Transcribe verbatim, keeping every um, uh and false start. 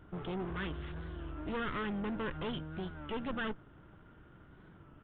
Game of Mice. We are on number eight, the Gigabyte